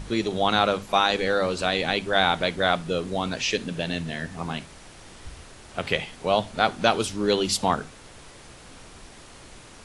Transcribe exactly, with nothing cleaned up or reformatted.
the one out of five arrows I, I grabbed, I grabbed the one that shouldn't have been in there. I'm like, okay, well, that, that was really smart.